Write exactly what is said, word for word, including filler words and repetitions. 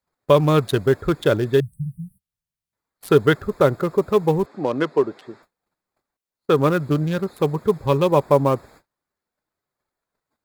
ବାପା-ମା' ଯେବେଠୁ ଚାଲିଯାଇଛନ୍ତି, ସେବେଠୁ ତାଙ୍କ କଥା ବହୁତ ମନେ ପଡ଼ୁଛି । ସେମାନେ ଦୁନିଆର ସବୁଠୁ ଭଲ ବାପା-ମା' ।